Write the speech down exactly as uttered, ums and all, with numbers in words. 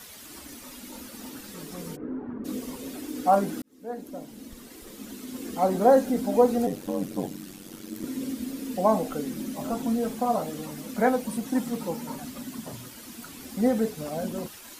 Ali presta. Ali gledajte pogođene. To je to. Ovamo kad je. A kako nije pala? Krenati su tri puta. Nije bitno, ajde.